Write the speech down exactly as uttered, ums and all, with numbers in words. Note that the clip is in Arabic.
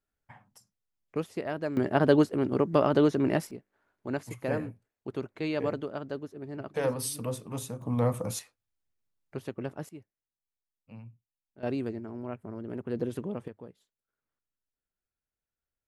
روسيا اخده من اخده جزء من اوروبا واخده جزء من اسيا، ونفس الكلام. اوكي. وتركيا اوكي. برضو اخده جزء من هنا واخده اوكي، جزء من بس هنا. روس- روسيا كلها في اسيا. روسيا كلها في اسيا؟ مم. غريبه دي، انا اول مره اعرف المعلومه دي مع اني كنت ادرس جغرافيا كويس.